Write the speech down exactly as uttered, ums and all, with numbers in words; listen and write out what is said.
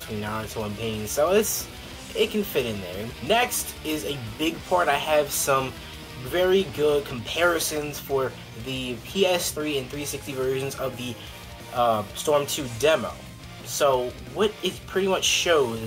between Naruto and Pain, so it's, it can fit in there. Next is a big part. I have some very good comparisons for the P S three and three sixty versions of the uh, Storm two demo. So what it pretty much shows